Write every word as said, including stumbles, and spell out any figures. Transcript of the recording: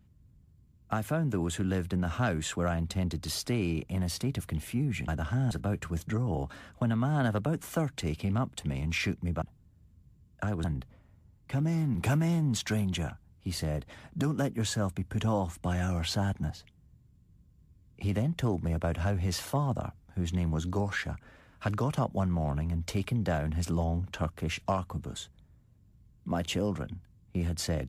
I found those who lived in the house where I intended to stay in a state of confusion. By the hand about to withdraw, when a man of about thirty came up to me and shook me back. I was and "Come in, come in, stranger," he said. "Don't let yourself be put off by our sadness." He then told me about how his father, whose name was Gorsha, had got up one morning and taken down his long Turkish arquebus. "My children," he had said,